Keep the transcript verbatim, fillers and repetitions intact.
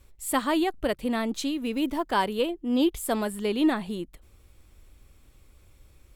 सहाय्यक प्रथिनांची विविध कार्ये नीट समजलेली नाहीत.